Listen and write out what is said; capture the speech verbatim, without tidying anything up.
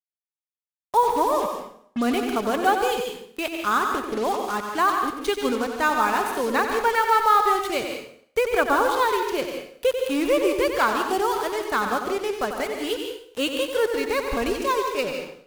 ઓહો, મને ખબર નહોતી કે આ ટુકડો આટલા ઉચ્ચ ગુણવત્તાવાળા સોનાથી બનાવવામાં આવ્યો છે. તે પ્રભાવશાળી છે કે કેવી રીતે કારીગરો અને સામગ્રીની પસંદગી એકીકૃત રીતે ભળી જાય છે.